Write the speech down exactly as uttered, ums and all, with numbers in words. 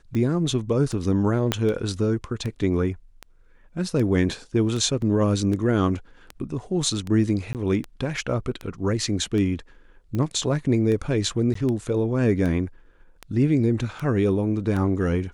the arms of both of them round her as though protectingly. As they went, there was a sudden rise in the ground, but the horses, breathing heavily, dashed up it at racing speed, not slackening their pace when the hill fell away again, leaving them to hurry along the downgrade.